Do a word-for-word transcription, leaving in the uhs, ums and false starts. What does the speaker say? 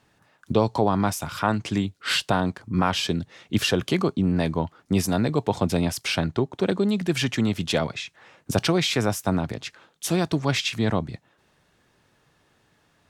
Dookoła masa hantli, sztang, maszyn i wszelkiego innego, nieznanego pochodzenia sprzętu, którego nigdy w życiu nie widziałeś. Zacząłeś się zastanawiać, co ja tu właściwie robię.